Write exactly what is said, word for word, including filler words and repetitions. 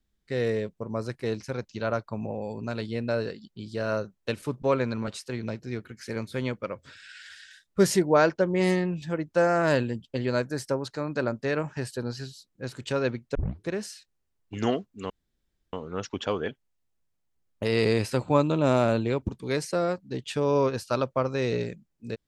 que por más de que él se retirara como una leyenda de- y ya del fútbol en el Manchester United, yo creo que sería un sueño, pero pues igual también ahorita el, el United está buscando un delantero, este, no sé si has escuchado de Víctor Gyökeres. No, no, no, no he escuchado de él. Eh, está jugando en la Liga Portuguesa, de hecho está a la par de, de